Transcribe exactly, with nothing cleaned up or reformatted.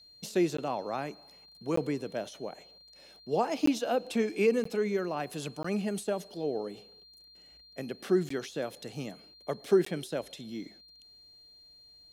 He sees it all, right? Will be the best way. What he's up to in and through your life is to bring himself glory and to prove yourself to him, or prove himself to you.